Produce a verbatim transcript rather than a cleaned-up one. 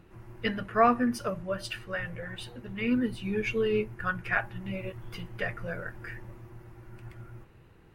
In the province of West Flanders, the name is usually concatenated to Declercq.